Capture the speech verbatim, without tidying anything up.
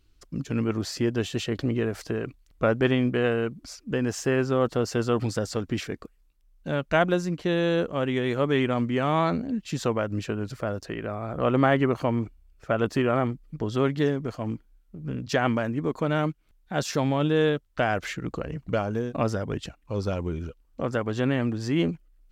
جنوب روسیه داشته شکل میگرفته. باید برین به بین سه هزار تا سه هزار و پانصد سال پیش فکر کنید. قبل از اینکه آریایی ها به ایران بیان چی صحبت میشده تو فلات ایران؟ حالا من اگه بخوام فلات ایرانم بزرگه، بخوام جمع بندی بکنم، از شمال غرب شروع کنیم. بله، آذربایجان. آذربایجان. آذربایجان امروزی